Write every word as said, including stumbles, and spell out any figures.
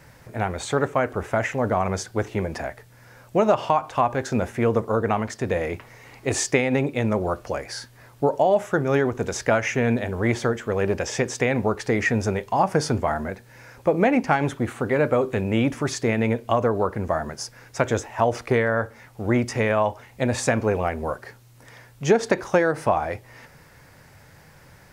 and I'm a certified professional ergonomist with HumanTech. One of the hot topics in the field of ergonomics today is standing in the workplace. We're all familiar with the discussion and research related to sit-stand workstations in the office environment, but many times we forget about the need for standing in other work environments, such as healthcare, retail, and assembly line work. Just to clarify,